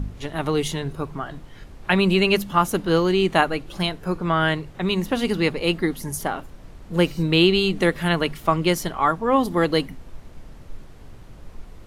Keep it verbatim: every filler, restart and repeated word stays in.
evolution in Pokemon. I mean, do you think it's a possibility that, like, plant Pokemon, I mean, especially because we have egg groups and stuff, like, maybe they're kind of like fungus in our worlds, where, like,